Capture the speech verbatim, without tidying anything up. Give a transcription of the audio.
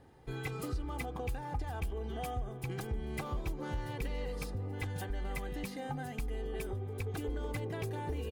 Mama go back up, no. Oh my days, I never want to share my girl. You know me, I carry